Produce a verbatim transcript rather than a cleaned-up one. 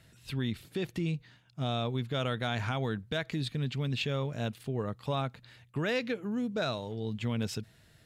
three fifty. Uh, we've got our guy Howard Beck, who's going to join the show at four o'clock. Greg Wrubell will join us at